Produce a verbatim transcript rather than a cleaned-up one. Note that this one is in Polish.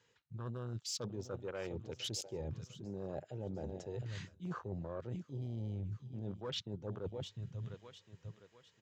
No, one w sobie zawierają te wszystkie elementy i humor, i właśnie dobre, właśnie dobre, właśnie dobre, właśnie